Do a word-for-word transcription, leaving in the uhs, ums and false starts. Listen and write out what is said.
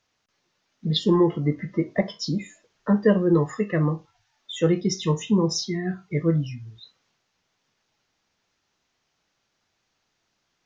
Il se montre député actif, intervenant fréquemment sur les questions financières et religieuses.